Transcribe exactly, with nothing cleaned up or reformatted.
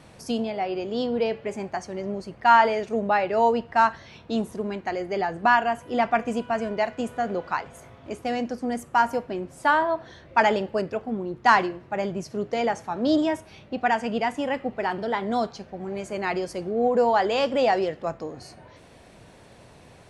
cine al aire libre, presentaciones musicales, rumba aeróbica, instrumentales de las barras y la participación de artistas locales. Este evento es un espacio pensado para el encuentro comunitario, para el disfrute de las familias y para seguir así recuperando la noche como un escenario seguro, alegre y abierto a todos.